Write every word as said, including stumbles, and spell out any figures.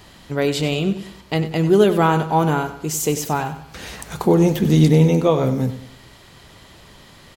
regime, and, and will Iran honour this ceasefire? According to the Iranian government,